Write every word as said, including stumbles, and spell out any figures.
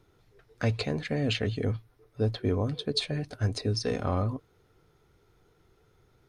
I can reassure you that we won't retreat until they all